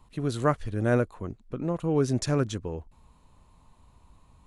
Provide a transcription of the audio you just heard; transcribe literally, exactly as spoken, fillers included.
He was rapid and eloquent, but not always intelligible.